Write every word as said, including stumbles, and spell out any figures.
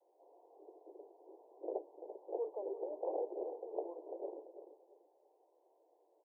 Сколько лет?